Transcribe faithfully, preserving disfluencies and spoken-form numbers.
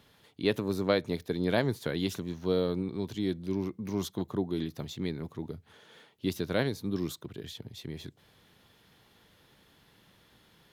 И это вызывает некоторое неравенство. А если в, внутри друж, дружеского круга или там семейного круга есть это равенство, ну, дружеского, прежде всего, семья все-таки.